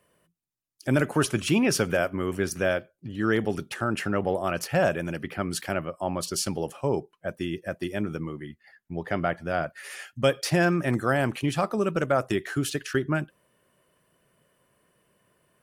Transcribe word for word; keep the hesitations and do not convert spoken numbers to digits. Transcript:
And then, of course, the genius of that move is that you're able to turn Chernobyl on its head, and then it becomes kind of a, almost a symbol of hope at the at the end of the movie. And we'll come back to that. But Tim and Graham, can you talk a little bit about the acoustic treatment?